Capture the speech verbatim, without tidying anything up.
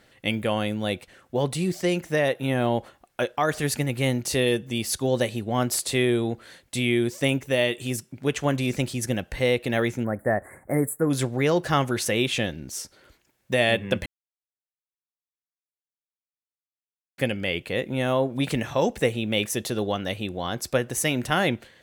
and going like, well, do you think that, you know, Arthur's going to get into the school that he wants to? Do you think that he's, which one do you think he's going to pick and everything like that? And it's those real conversations that mm-hmm. the going to make it. You know, we can hope that he makes it to the one that he wants, but at the same time,